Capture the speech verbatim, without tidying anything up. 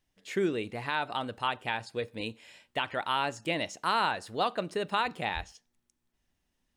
truly to have on the podcast with me Doctor Os Guinness. Os, welcome to the podcast.